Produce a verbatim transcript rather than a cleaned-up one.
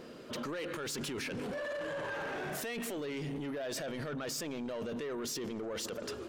Great persecution. Thankfully, you guys, having heard my singing, know that they are receiving the worst of it.